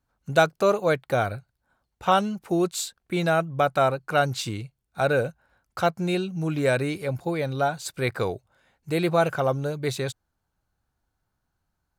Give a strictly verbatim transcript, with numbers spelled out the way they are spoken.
डक्तर अत्कार फान foods peanut butter crunchy आरो खाटनिल मुलियारि एम्फौ-एनला स्प्रेखौ डेलिभार खालामनो बेसे सम लायो?